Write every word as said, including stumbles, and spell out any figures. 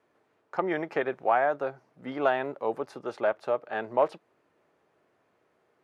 communicated via the V LAN over to this laptop and multiple